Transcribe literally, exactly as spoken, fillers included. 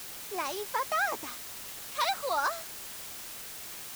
来一发大的，开火！